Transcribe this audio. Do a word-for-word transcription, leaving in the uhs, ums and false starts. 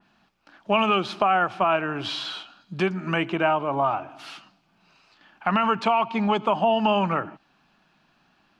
One of those firefighters didn't make it out alive. I remember talking with the homeowner.